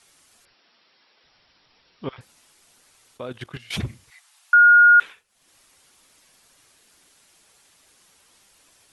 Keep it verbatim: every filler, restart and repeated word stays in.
Ouais. Bah, du coup, je-